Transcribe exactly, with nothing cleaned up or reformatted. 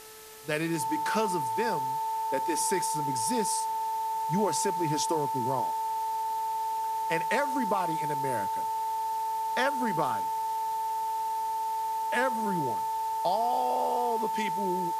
that it is because of them that this system exists, you are simply historically wrong. And everybody in America, everybody, everyone, all the people who